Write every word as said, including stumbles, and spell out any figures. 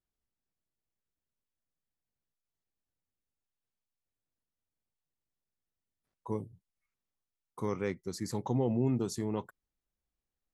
Co- correcto, sí, son como mundos, si uno